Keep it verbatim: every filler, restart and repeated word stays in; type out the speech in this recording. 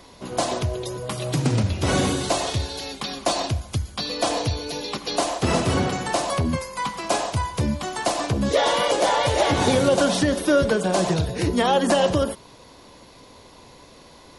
Illetőség földön ágyad, nyári zápot.